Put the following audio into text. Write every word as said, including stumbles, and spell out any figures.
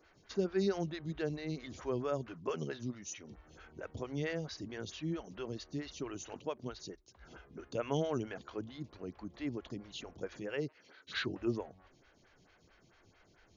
Vous savez, en début d'année, il faut avoir de bonnes résolutions. La première, c'est bien sûr de rester sur le cent trois point sept, notamment le mercredi pour écouter votre émission préférée, Chaud devant.